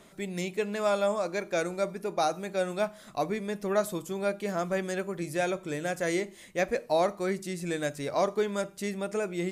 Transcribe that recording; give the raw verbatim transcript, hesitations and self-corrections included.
भी नहीं करने वाला हूँ। अगर करूँगा भी तो बाद में करूँगा। अभी मैं थोड़ा सोचूंगा कि हाँ भाई मेरे को डीजे आलोक लेना चाहिए या फिर और कोई चीज़ लेना चाहिए। और कोई मत चीज़ मतलब यही